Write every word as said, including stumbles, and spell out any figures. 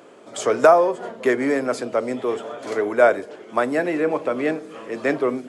soldados que viven en asentamientos irregulares. Mañana iremos también dentro